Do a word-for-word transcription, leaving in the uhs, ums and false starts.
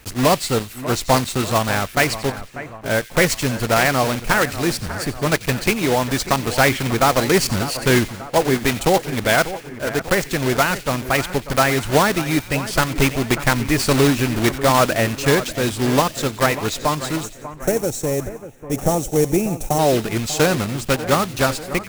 lots of responses on our Facebook uh, question today, and I'll encourage listeners, if you want to continue on this conversation with other listeners to what we've been talking about, uh, the question we've asked on Facebook today is, why do you think some people become disillusioned with God and church? There's lots of great responses. Trevor said, because we're being told in sermons that God just fixes